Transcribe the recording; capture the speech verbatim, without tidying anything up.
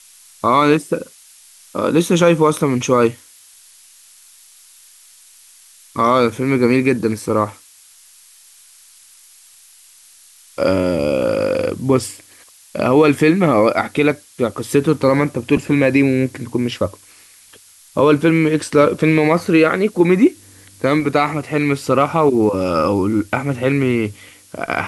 اه لسه. آه لسه شايفه اصلا من شويه. اه فيلم جميل جدا الصراحه. آه بص، هو الفيلم هو احكي لك قصته طالما انت بتقول فيلم قديم وممكن تكون مش فاكره. هو الفيلم اكس لا- فيلم مصري يعني كوميدي، تمام، بتاع احمد حلمي الصراحه و- واحمد حلمي